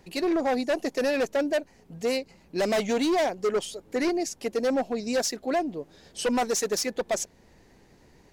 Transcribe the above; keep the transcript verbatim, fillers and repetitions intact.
Quieren los habitantes tener el estándar de la mayoría de los trenes que tenemos hoy día circulando. Son más de setecientos pasajeros.